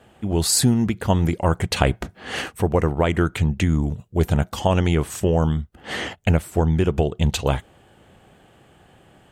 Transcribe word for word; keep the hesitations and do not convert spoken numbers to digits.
will soon become the archetype for what a writer can do with an economy of form and a formidable intellect.